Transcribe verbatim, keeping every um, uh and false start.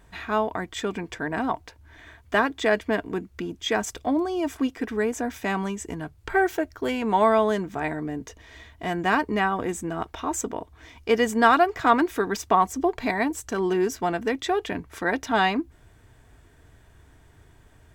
how our children turn out. That judgment would be just only if we could raise our families in a perfectly moral environment, and that now is not possible. It is not uncommon for responsible parents to lose one of their children for a time,